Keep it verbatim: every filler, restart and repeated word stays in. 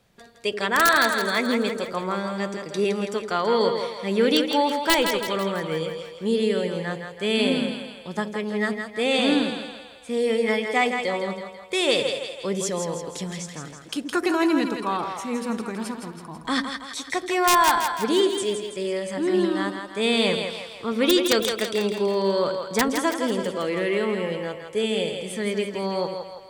てからそのアニメとか漫画とかゲームとかをよりこう深いところまで見るようになって、うん、オタクになって、うん、声優になりたいって思ってオーディションを受けました。きっかけのアニメとか声優さんとかいらっしゃったんですか？あ、きっかけはブリーチっていう作品があって、まあ、ブリーチをきっかけにこうジャンプ作品とかをいろいろ読むようになって、でそれでこ